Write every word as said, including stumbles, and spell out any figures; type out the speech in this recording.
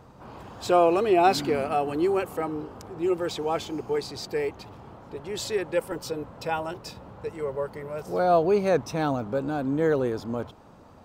So let me ask you, uh, when you went from the University of Washington to Boise State, did you see a difference in talent that you were working with? Well, we had talent, but not nearly as much.